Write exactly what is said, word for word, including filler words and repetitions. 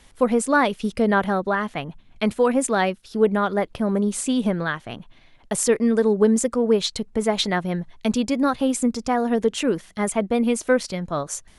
For his life he could not help laughing, and for his life he would not let Kilmeny see him laughing. A certain little whimsical wish took possession of him, and he did not hasten to tell her the truth, as had been his first impulse.